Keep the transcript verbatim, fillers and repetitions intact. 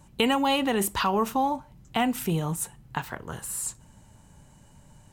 in a way that is powerful and feels effortless.